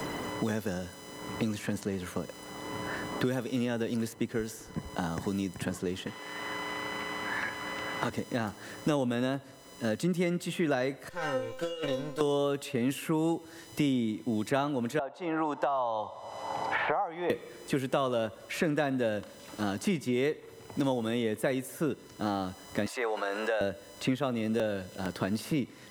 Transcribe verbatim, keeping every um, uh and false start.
we have an English translator for it. Do we have any other English speakers uh, who need translation? OK 啊、uh, ，那我们呢？呃，今天继续来看《哥林多前书》第五章。我们知道，进入到十二月，就是到了圣诞的呃季节。那么，我们也再一次啊、呃，感谢我们的青少年的呃团契，